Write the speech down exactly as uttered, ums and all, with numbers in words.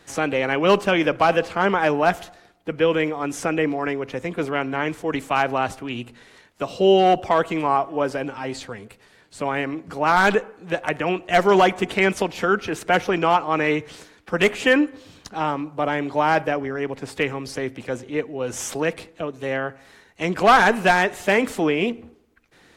Sunday. And I will tell you that by the time I left the building on Sunday morning, which I think was around nine forty-five last week, the whole parking lot was an ice rink. So I am glad that I don't ever like to cancel church, especially not on a prediction, um, but I am glad that we were able to stay home safe because it was slick out there, and glad that, thankfully,